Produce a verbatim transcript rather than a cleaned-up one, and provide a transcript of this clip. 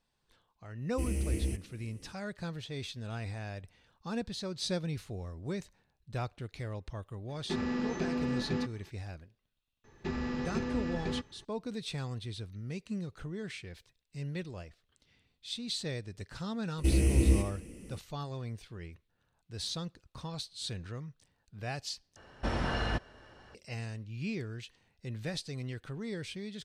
are no replacement for the entire conversation that I had on episode seventy-four with Doctor Carol Parker Walsh. So go back and listen to it if you haven't. Doctor Walsh spoke of the challenges of making a career shift in midlife. She said that the common obstacles are the following three. The sunk cost syndrome, that's and years investing in your career, so you just